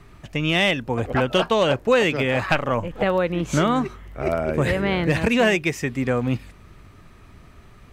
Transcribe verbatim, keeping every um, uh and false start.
tenía él, porque explotó todo después de que agarró. Está buenísimo. ¿No? Ay, pues, ¿de arriba de qué se tiró, mi?